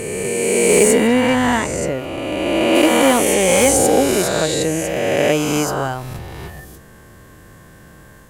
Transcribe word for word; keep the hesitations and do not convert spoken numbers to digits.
as well.